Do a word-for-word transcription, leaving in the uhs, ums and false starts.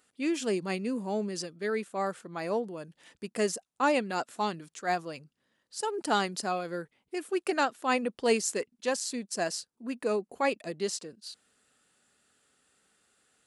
Usually, my new home isn't very far from my old one because I am not fond of traveling. Sometimes, however, if we cannot find a place that just suits us, we go quite a distance.